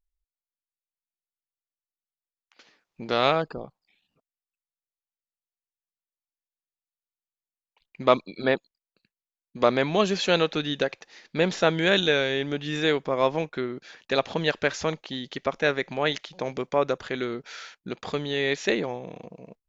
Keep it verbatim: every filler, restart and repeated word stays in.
D'accord. Bah, mais Bah même moi je suis un autodidacte. Même Samuel, euh, il me disait auparavant que tu es la première personne qui, qui partait avec moi et qui tombe pas d'après le, le premier essai.